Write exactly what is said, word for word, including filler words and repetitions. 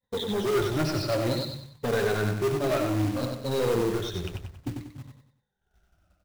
les mesures necessàries per a garantir-ne l'anonimat en la valoració.